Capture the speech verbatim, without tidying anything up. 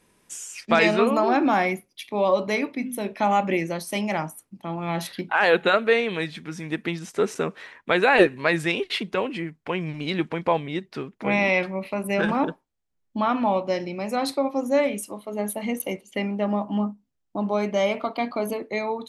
Faz Menos não é o. mais. Tipo, eu odeio pizza calabresa, acho sem graça. Então eu acho que. Ah, eu também, mas tipo assim, depende da situação. Mas ah, é, mas enche então de põe milho, põe palmito, põe. É, vou fazer uma, uma moda ali. Mas eu acho que eu vou fazer isso, vou fazer essa receita. Você me deu uma, uma, uma boa ideia. Qualquer coisa eu